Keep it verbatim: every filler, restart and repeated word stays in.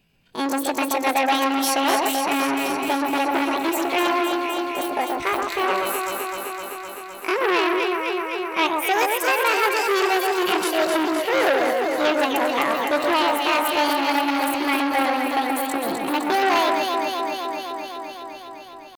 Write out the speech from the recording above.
And just a bunch of other random shit. Um, things that are on my Instagram. This book podcast. I don't know. Alright, so let's talk about how the cannabis can actually improve your mental health. Because that's been one of the most mind-blowing things to me. And I feel like